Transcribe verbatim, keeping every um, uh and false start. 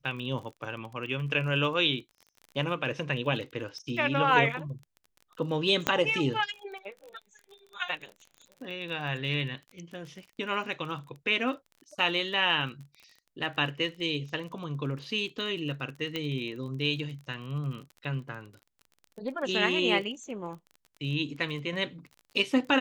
a mi ojo. Pues a lo mejor yo entreno el ojo y ya no me parecen tan iguales, pero sí no los veo como, como bien parecidos. Ay, Galena. Entonces yo no los reconozco, pero sale la, la parte de, salen como en colorcito y la parte de donde ellos están cantando. Oye, pero suena Y genialísimo. sí, y también tiene, esa es para